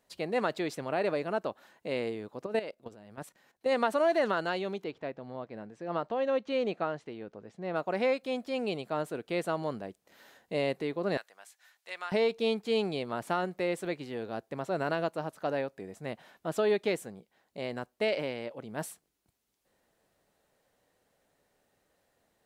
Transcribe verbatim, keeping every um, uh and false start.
試験でまあ注意してもらえればいいかなということでございます。で、まあ、その上でまあ内容を見ていきたいと思うわけなんですが、まあ、問いのいちに関して言うとですね、まあ、これ平均賃金に関する計算問題、えー、ということになっています。で、まあ、平均賃金、まあ、算定すべき事由があって、まあ、それはしちがつはつかだよっていうですね、まあ、そういうケースになっております。